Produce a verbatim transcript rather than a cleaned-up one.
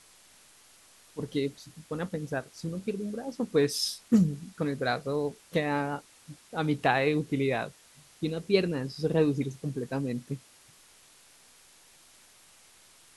Porque si te pone a pensar, si uno pierde un brazo, pues con el brazo queda a mitad de utilidad. Y una pierna, eso es reducirse completamente.